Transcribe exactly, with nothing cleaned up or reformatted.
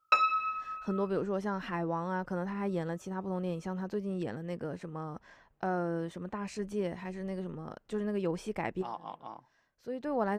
很多比如说像海王啊，可能他还演了其他不同电影，像他最近演了那个什么呃什么大世界，还是那个什么就是那个游戏改编。啊啊啊！所以对我来